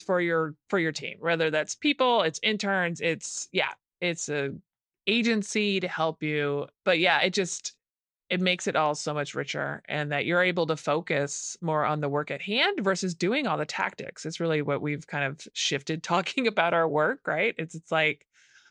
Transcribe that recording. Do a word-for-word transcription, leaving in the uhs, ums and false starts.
for your for your team, whether that's people, it's interns, it's yeah, it's a agency to help you. But yeah, it just it makes it all so much richer, and that you're able to focus more on the work at hand versus doing all the tactics. It's really what we've kind of shifted talking about our work, right? It's it's like